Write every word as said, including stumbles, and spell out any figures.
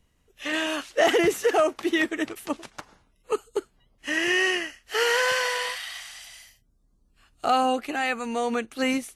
That is so beautiful. Oh, can I have a moment, please?